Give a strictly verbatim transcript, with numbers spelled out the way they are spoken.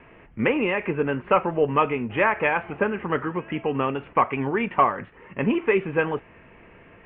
Maniac is an insufferable mugging jackass descended from a group of people known as fucking retards, and he faces endless